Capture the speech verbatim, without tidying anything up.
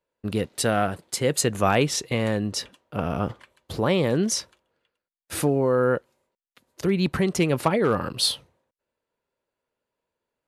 get uh, tips, advice, and uh, plans for three D printing of firearms.